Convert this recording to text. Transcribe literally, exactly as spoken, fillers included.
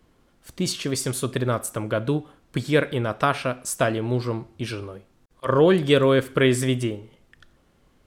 В тысяча восемьсот тринадцатом году Пьер и Наташа стали мужем и женой. Роль героев произведений.